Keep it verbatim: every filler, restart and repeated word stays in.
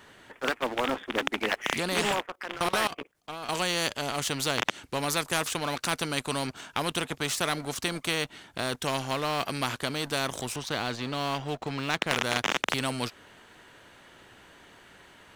طرف افغان صورت بگیره. یعنی حالا آقای هاشمزایی با معذرت که حرف شما را قطع میکنم، همونطور که پیشتر هم گفتیم که تا حالا محکمه در خصوص از اینا حکم نکرده که اینا مج...